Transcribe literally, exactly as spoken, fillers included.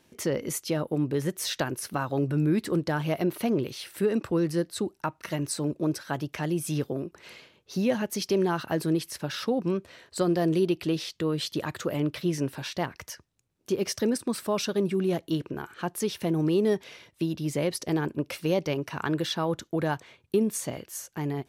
ist ja um Besitzstandswahrung bemüht und daher empfänglich für Impulse zu Abgrenzung und Radikalisierung. Hier hat sich demnach also nichts verschoben, sondern lediglich durch die aktuellen Krisen verstärkt. Die Extremismusforscherin Julia Ebner hat sich Phänomene wie die selbsternannten Querdenker angeschaut oder Incels, eine